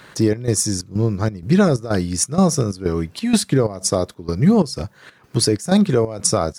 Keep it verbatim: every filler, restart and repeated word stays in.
Yerine siz bunun hani biraz daha iyisini alsanız ve o iki yüz kilowatt saat kullanıyor olsa bu seksen kilowatt saat